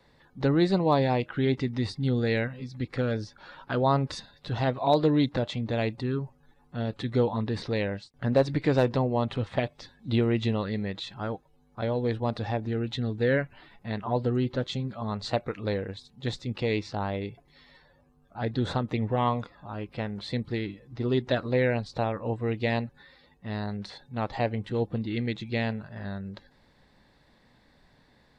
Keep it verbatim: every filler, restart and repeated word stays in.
The reason why I created this new layer is because I want to have all the retouching that I do uh, to go on these layers, and that's because I don't want to affect the original image. I, I always want to have the original there and all the retouching on separate layers, just in case I I do something wrong. I can simply delete that layer and start over again, and not having to open the image again and